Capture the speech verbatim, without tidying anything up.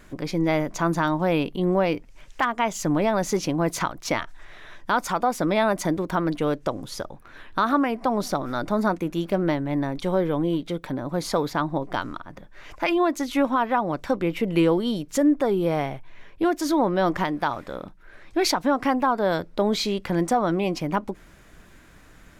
现在常常会因为大概什么样的事情会吵架，然后吵到什么样的程度，他们就会动手。然后他们一动手呢，通常弟弟跟妹妹呢就会容易就可能会受伤或干嘛的。他因为这句话让我特别去留意，真的耶，因为这是我没有看到的。因为小朋友看到的东西，可能在我们面前他不